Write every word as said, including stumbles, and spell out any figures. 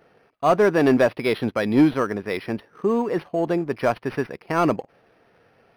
Other than investigations by news organizations, who is holding the justices accountable?